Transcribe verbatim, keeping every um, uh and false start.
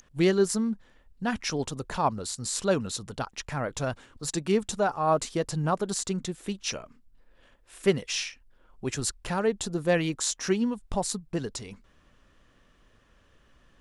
Realism, natural to the calmness and slowness of the Dutch character, was to give to their art yet another distinctive feature, finish, which was carried to the very extreme of possibility.